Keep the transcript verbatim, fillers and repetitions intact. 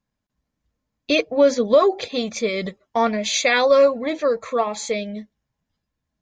It was located on a shallow river crossing.